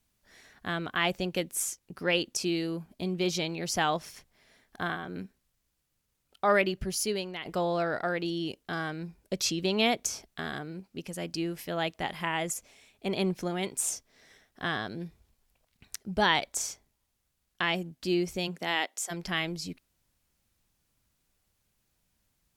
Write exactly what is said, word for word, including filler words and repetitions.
Um, I think it's great to envision yourself um, already pursuing that goal or already um, achieving it, um, because I do feel like that has an influence. Um, but I do think that sometimes you